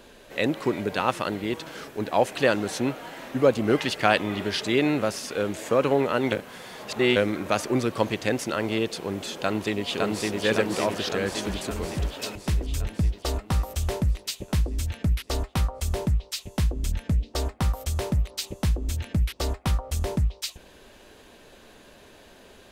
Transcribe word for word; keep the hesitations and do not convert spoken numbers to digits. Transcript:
Endkundenbedarfe angeht und aufklären müssen über die Möglichkeiten, die bestehen, was ähm, Förderungen angeht, ähm, was unsere Kompetenzen angeht, und dann sehe ich, dann sehe ich sehr, sehr gut aufgestellt für die Zukunft.